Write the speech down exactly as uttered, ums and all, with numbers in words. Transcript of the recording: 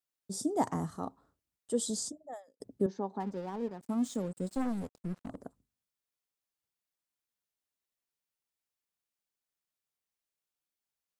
新的爱好，就是新的，比如说缓解压力的方式，我觉得这样也挺好的。